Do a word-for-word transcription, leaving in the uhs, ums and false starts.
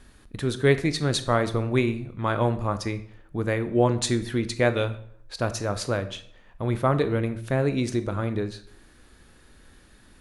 It was greatly to my surprise when we, my own party, with a one, two, three together, started our sledge, and we found it running fairly easily behind us.